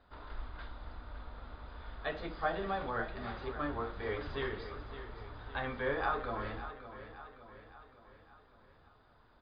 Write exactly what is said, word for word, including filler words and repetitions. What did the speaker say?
I take pride in my work and I take my work very seriously. I am very outgoing.